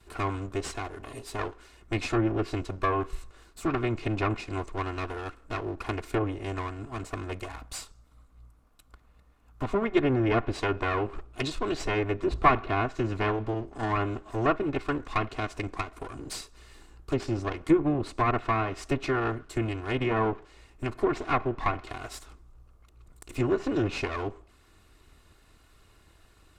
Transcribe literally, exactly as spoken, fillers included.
come this Saturday. So make sure you listen to both sort of in conjunction with one another. That will kind of fill you in on, on some of the gaps. Before we get into the episode, though, I just want to say that this podcast is available on eleven different podcasting platforms. Places like Google, Spotify, Stitcher, TuneIn Radio, and of course Apple Podcast. If you listen to the show,